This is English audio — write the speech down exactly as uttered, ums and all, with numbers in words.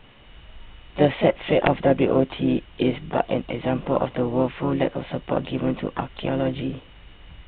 The sad fate of W O T is but an example of the woeful lack of support given to archaeology.